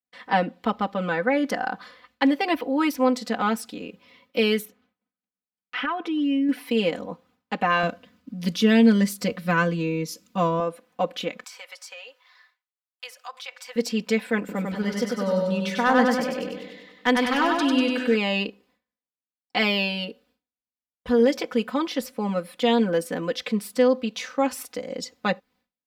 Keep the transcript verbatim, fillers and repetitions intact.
um, pop up on my radar. And the thing I've always wanted to ask you is, how do you feel about the journalistic values of objectivity? Is objectivity different from, from political, political neutrality? And, and how do you create a politically conscious form of journalism which can still be trusted by